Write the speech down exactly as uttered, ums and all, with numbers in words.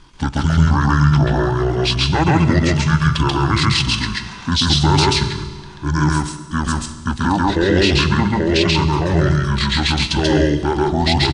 The pre-raid trial asks not only what the terrorists is the message, and if, if, if their policy, their policy in that colony is just to tell that person